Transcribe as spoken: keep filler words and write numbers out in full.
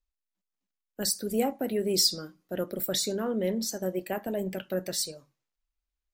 Estudià periodisme, però professionalment s'ha dedicat a la interpretació.